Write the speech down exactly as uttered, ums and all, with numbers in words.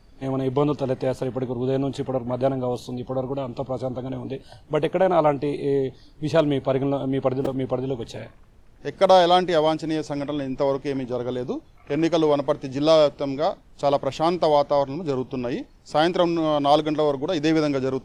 ఏమైనా ఇబ్బందులు తలెత్తే సార్ ఇప్పటికి ఉదయం నుంచి ఇప్పటివరకు మధ్యాహ్నంగా వస్తుంది, ఇప్పటివరకు కూడా అంత ప్రశాంతంగానే ఉంది. బట్ ఎక్కడైనా అలాంటి విషయాలు మీ పరిధిలో మీ పరిధిలో మీ పరిధిలోకి వచ్చాయి? ఎక్కడ ఎలాంటి అవాంఛనీయ సంఘటనలు ఇంతవరకు ఏమీ జరగలేదు. ఎన్నికలు వనపర్తి జిల్లా వ్యాప్తంగా చాలా ప్రశాంత వాతావరణంలో జరుగుతున్నాయి. సాయంత్రం నాలుగు గంటల వరకు కూడా ఇదే విధంగా జరుగుతుంది.